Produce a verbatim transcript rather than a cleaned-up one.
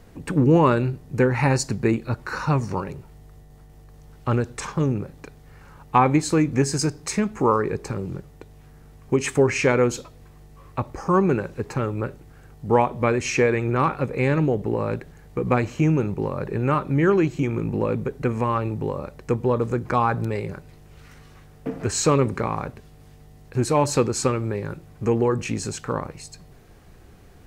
one, there has to be a covering, an atonement. Obviously, this is a temporary atonement, which foreshadows a permanent atonement brought by the shedding not of animal blood, but by human blood, and not merely human blood, but divine blood, the blood of the God-man, the Son of God, who's also the Son of Man, the Lord Jesus Christ.